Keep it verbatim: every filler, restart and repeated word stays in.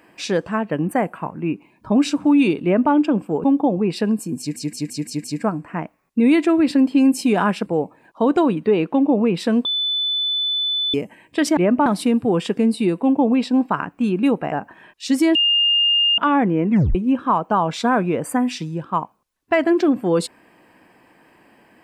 是他仍在考虑，同时呼吁联邦政府公共卫生紧急急急急急急状态。纽约州卫生厅七月二十日，侯豆已对公共卫生这项联邦宣布是根据公共卫生法第六百的时间二二年六月一号到十二月三十一号。拜登政府